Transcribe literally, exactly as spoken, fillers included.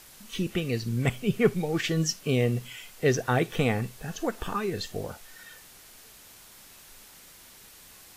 keeping as many emotions in as I can. That's what pi is for.